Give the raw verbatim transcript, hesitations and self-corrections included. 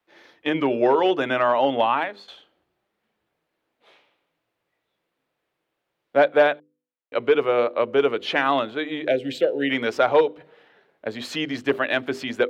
in the world and in our own lives. That that a bit of a, a bit of a challenge. As we start reading this, I hope as you see these different emphases that